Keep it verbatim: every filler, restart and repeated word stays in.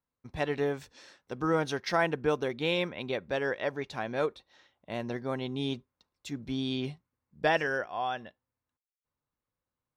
competitive. The Bruins are trying to build their game and get better every time out, and they're going to need to be better on